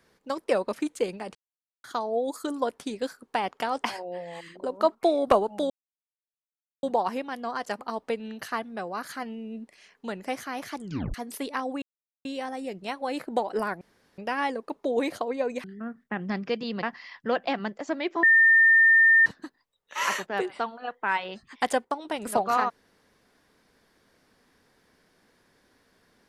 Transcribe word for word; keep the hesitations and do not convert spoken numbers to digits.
น้องเตี๋ยวกับพี่เจ๋งอ่ะเขาขึ้นรถทีก็คือแปดเก้าอ๋อแล้วก็ปูแบบว่าปูปูเบอกให้มันเนาะอาจจะเอาเป็นคันแบบว่าคันเหมือนคล้ายๆคันคัน ซี อาร์ วี อะไรอย่างเงี้ยไว้คือเบาะหลังได้แล้วก็ปูให้เขายาว แบบนั้นก็ดีเหมือนกันรถแอมมันจะไม่พออาจจะแบบต้องเลือกไปอาจจะต้องแบ่งสแล้วก็องคัน